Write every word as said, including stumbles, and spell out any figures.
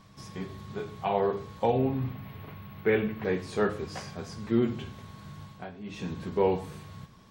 It, that our own weld plate surface has good adhesion to both